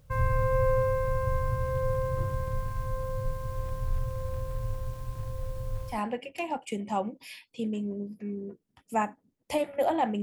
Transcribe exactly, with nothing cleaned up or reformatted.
chán với cái cách học truyền thống thì mình và thêm nữa là mình